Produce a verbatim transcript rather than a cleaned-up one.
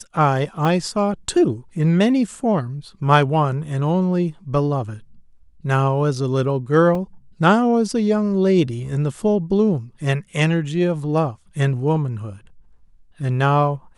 I, I saw too, in many forms, my one and only beloved. Now as a little girl, now as a young lady in the full bloom and energy of love and womanhood, and now